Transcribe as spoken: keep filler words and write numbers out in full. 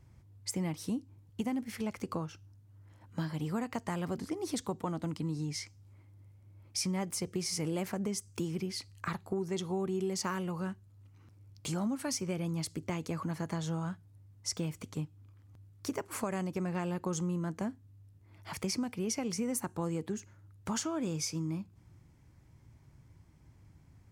Στην αρχή ήταν επιφυλακτικός, μα γρήγορα κατάλαβα ότι δεν είχε σκοπό να τον κυνηγήσει. Συνάντησε επίσης ελέφαντες, τίγρεις, αρκούδες, γορίλες, άλογα. Τι όμορφα σιδερένια σπιτάκια έχουν αυτά τα ζώα, σκέφτηκε. Κοίτα που φοράνε και μεγάλα κοσμήματα. Αυτές οι μακριές αλυσίδες στα πόδια τους, πόσο ωραίες είναι.